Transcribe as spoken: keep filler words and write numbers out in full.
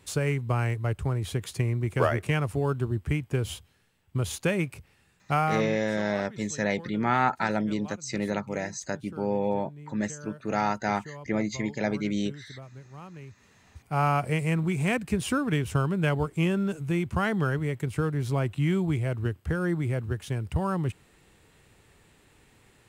save by, by twenty sixteen because right. we can't afford to repeat this mistake. Eh, penserei prima all'ambientazione della foresta, tipo com'è strutturata. Prima dicevi che la vedevi. Uh, and we had conservatives, Herman, that were in the primary. We had conservatives like you. We had Rick Perry. We had Rick Santorum.